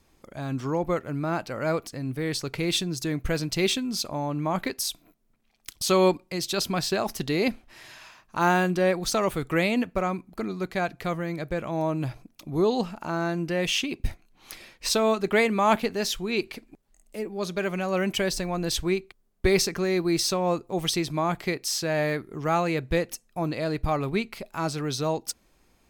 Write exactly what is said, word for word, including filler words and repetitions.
and Robert and Matt are out in various locations doing presentations on markets. So it's just myself today, and uh, we'll start off with grain, but I'm going to look at covering a bit on wool and uh, sheep. So the grain market this week, it was a bit of another interesting one this week. Basically, we saw overseas markets uh, rally a bit on the early part of the week as a result